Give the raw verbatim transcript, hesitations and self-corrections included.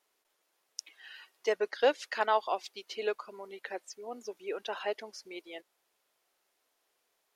Der Begriff kann auch auf die Telekommunikation sowie Unterhaltungsmedien